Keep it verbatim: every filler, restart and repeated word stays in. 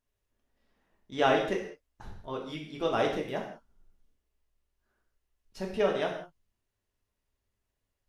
이 아이템, 어, 이, 이건 아이템이야? 챔피언이야?